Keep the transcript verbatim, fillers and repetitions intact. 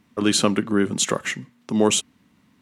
at least some degree of instruction. The more